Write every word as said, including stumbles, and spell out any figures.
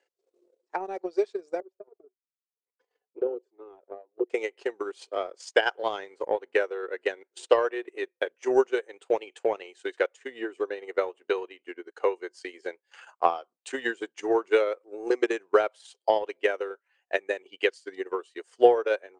talent acquisition is never something. No, it's not. Uh, looking at Kimber's uh, stat lines altogether, again, started it at Georgia in twenty twenty, so he's got two years remaining of eligibility due to the COVID season. Uh, two years at Georgia, limited reps altogether, and then he gets to the University of Florida and